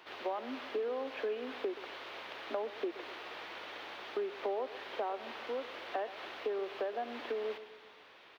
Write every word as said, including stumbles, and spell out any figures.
one zero three six, no six. Report Klagenfurt at zero seven two.